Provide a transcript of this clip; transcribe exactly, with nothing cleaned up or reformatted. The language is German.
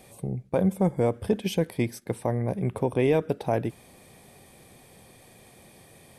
beim Verhör britischer Kriegsgefangener in Korea beteiligt.